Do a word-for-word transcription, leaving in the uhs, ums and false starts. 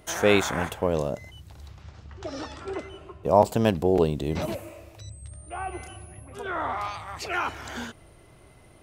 face in a toilet. The ultimate bully, dude.